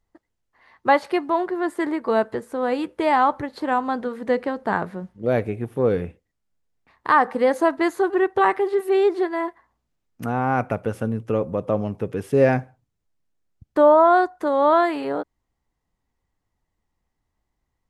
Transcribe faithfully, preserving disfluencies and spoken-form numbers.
Mas que bom que você ligou, a pessoa ideal pra tirar uma dúvida que eu tava. Ué, o que que foi? Ah, queria saber sobre placa de vídeo, né? Ah, tá pensando em tro- botar uma no teu P C? É? Tô, tô, e eu